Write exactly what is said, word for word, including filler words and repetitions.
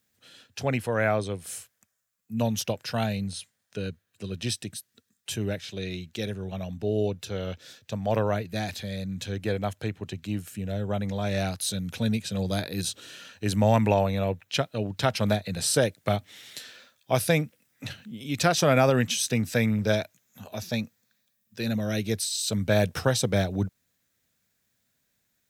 twenty-four hours of non-stop trains, the the logistics to actually get everyone on board, to to moderate that, and to get enough people to give, you know, running layouts and clinics and all that is is mind-blowing, and I'll, ch- I'll touch on that in a sec. But I think you touched on another interesting thing that I think the N M R A gets some bad press about would